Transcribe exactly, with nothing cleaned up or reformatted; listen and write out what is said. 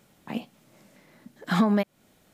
Oh man.